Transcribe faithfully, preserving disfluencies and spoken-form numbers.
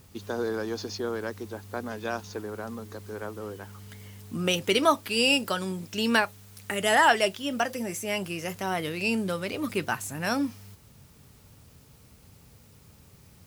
Vistas de la diócesis de Oberá que ya están allá celebrando en Catedral de Oberá. Me esperemos que con un clima agradable. Aquí en partes decían que ya estaba lloviendo. Veremos qué pasa, ¿no?